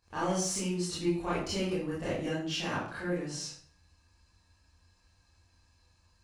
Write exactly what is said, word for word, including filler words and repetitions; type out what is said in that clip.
Alice seems to be quite taken with that young chap, Curtis.